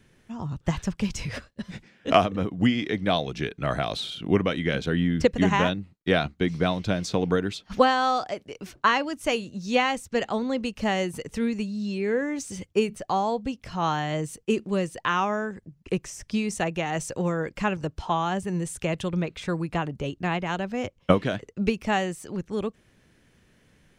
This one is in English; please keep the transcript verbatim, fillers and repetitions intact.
Oh, that's okay too. um, we acknowledge it in our house. What about you guys? Are you Tip of the hat? Ben? Yeah, big Valentine's celebrators? Well, I would say yes, but only because through the years, it's all because it was our excuse, I guess, or kind of the pause in the schedule to make sure we got a date night out of it. Okay. Because with little